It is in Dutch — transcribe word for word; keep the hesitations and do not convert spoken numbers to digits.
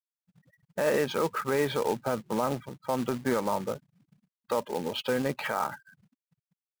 Er is ook gewezen op het belang van de buurlanden. Dat ondersteun ik graag.